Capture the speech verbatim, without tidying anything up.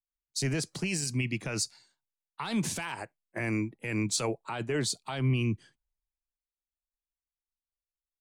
See, this pleases me because I'm fat. And and so I there's I mean,